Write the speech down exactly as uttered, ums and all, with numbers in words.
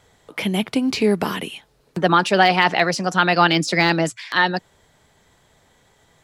connecting to your body. The mantra that I have every single time I go on Instagram is, I'm a